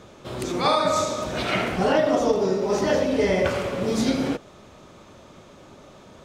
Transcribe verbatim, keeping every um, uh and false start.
ただいま勝負押し出しにて西。